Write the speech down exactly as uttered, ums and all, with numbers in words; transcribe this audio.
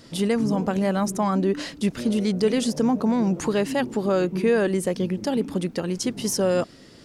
Du lait, vous en parlez à l'instant, hein, de, du prix du litre de lait. Justement, comment on pourrait faire pour euh, que les agriculteurs, les producteurs laitiers puissent... Euh